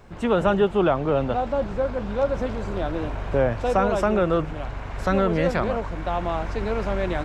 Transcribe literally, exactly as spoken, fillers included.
基本上就住两个人的。那那你这个你那个车就是两个人。对，三三个人都，三个人勉强。很大吗？这牛肉上面两。